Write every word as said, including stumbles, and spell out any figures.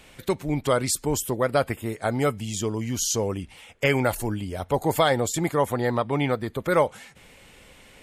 A questo punto ha risposto: guardate che a mio avviso lo ius soli è una follia. Poco fa ai nostri microfoni Emma Bonino ha detto però